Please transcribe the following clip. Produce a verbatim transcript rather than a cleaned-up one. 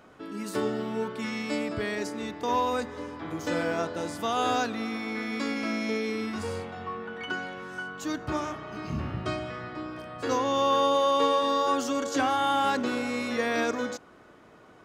И звуки песни той душе отозвались. Чуть по...